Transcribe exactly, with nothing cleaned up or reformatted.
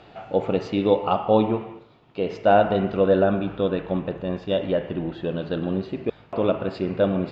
ofrecido apoyo que está dentro del ámbito de competencia y atribuciones del municipio. La presidenta municipal